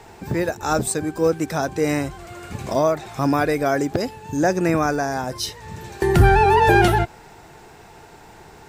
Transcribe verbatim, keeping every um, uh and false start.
फिर आप सभी को दिखाते हैं और हमारे गाड़ी पे लगने वाला है आज।